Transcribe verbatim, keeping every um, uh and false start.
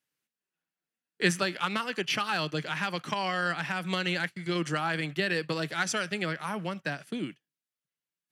It's like, I'm not like a child. Like I have a car, I have money, I could go drive and get it. But like I started thinking like, I want that food.